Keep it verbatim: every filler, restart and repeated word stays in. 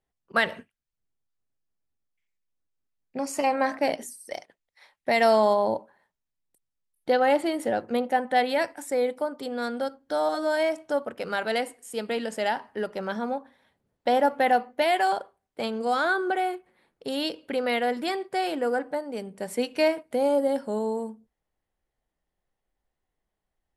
Bueno, no sé más que decir, pero te voy a ser sincero, me encantaría seguir continuando todo esto porque Marvel es siempre y lo será lo que más amo, pero, pero, pero tengo hambre y primero el diente y luego el pendiente, así que te dejo.